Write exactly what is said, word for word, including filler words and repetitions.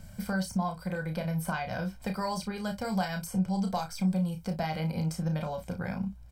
for a small critter to get inside of, the girls relit their lamps and pulled the box from beneath the bed and into the middle of the room.